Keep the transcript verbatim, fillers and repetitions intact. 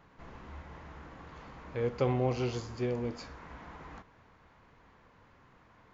это можешь сделать